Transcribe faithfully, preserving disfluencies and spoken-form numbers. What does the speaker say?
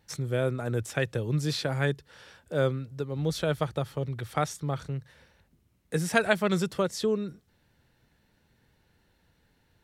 werden, eine Zeit der Unsicherheit. Ähm, man muss sich einfach davon gefasst machen. Es ist halt einfach eine Situation,